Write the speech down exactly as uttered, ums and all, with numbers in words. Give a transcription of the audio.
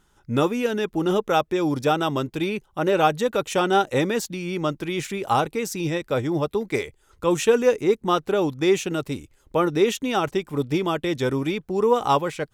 નવી અને પુનઃપ્રાપ્ય ઊર્જાના મંત્રી અને રાજ્યકક્ષાના એમએસડીઇ મંત્રી શ્રી આર કે સિંહે કહ્યું હતું કે, કૌશલ્ય એક માત્ર ઉદ્દેશ નથી, પણ દેશની આર્થિક વૃદ્ધિ માટે જરૂરી પૂર્વઆવશ્યકતા